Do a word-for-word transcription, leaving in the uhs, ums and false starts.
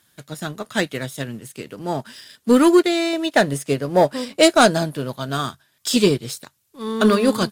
作家さんが書いてらっしゃるんですけれども、ブログで見たんですけれども、うん、絵がなんていうのかな、綺麗でした。あの、良かっ